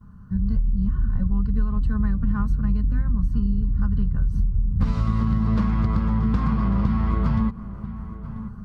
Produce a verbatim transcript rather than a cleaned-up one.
And yeah, I will give you a little tour of my open house when I get there, and we'll see how the day goes.